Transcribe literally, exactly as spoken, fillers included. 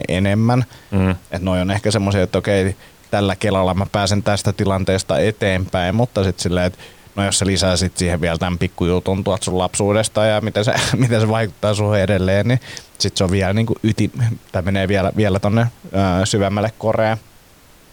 enemmän. Mm. Että noi on ehkä semmoisia, että okei, tällä kelalla mä pääsen tästä tilanteesta eteenpäin, mutta sitten silleen, että no jos sä lisäsit siihen vielä tämän pikkujutun tuot sun lapsuudesta ja miten se, miten se vaikuttaa suhun edelleen, niin sit se on vielä niinku yti, tai menee vielä, vielä tonne ö, syvemmälle koreen.